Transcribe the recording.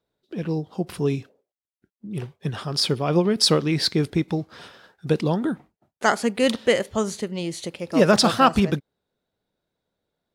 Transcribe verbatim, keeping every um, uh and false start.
it'll hopefully, you know, enhance survival rates, or at least give people a bit longer. That's a good bit of positive news to kick off. Yeah, that's a happy beginning.